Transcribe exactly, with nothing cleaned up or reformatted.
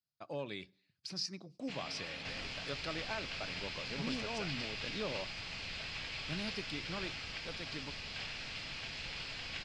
oli sellaisia niinku kuva-C D:itä, jotka oli älppärin kokoisia. Niin on muuten, joo. Ja ne jotenkin, ne oli jotenkin,